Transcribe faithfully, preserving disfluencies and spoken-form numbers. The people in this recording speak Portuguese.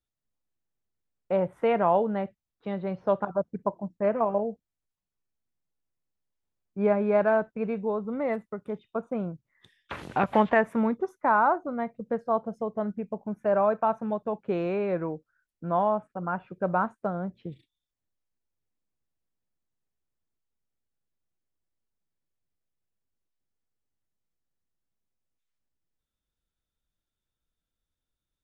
É, cerol, né? Tinha gente que soltava pipa com cerol. E aí era perigoso mesmo, porque, tipo assim, acontece muitos casos, né, que o pessoal tá soltando pipa com cerol e passa um motoqueiro. Nossa, machuca bastante.